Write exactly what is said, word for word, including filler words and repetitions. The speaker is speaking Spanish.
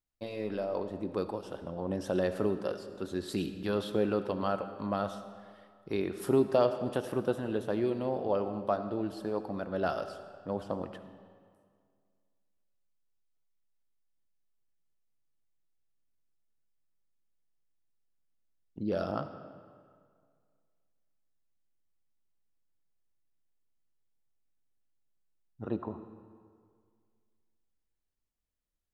o ese tipo de cosas, ¿no? Una ensalada de frutas. Entonces sí, yo suelo tomar más eh, frutas, muchas frutas en el desayuno o algún pan dulce o con mermeladas. Me gusta mucho. Ya, rico.